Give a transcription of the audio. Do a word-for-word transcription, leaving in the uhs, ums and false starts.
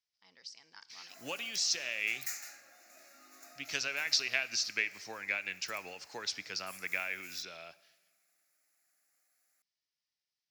I understand not running. What do you say, because I've actually had this debate before and gotten in trouble, of course, because I'm the guy who's uh,